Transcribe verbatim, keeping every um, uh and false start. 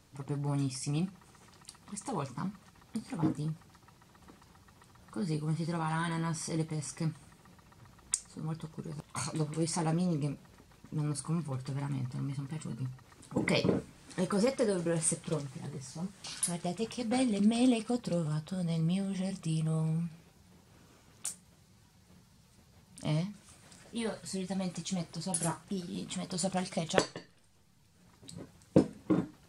proprio buonissimi. Questa volta li ho trovati così come si trova l'ananas e le pesche. Sono molto curiosa. Dopo quei salamini che mi hanno sconvolto, veramente non mi sono piaciuti. Ok, le cosette dovrebbero essere pronte adesso. Guardate che belle mele che ho trovato nel mio giardino. Eh? Io solitamente ci metto sopra i, ci metto sopra il ketchup